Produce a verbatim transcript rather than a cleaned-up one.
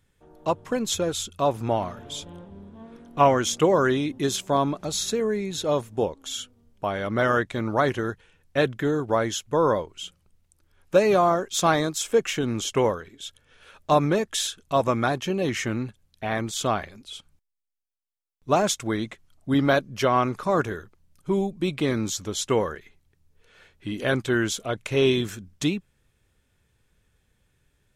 A Princess of Mars. Our story is from a series of books by American writer Edgar Rice Burroughs. They are science fiction stories, a mix of imagination and science. Last week, we met John Carter, who begins the story. He enters a cave deep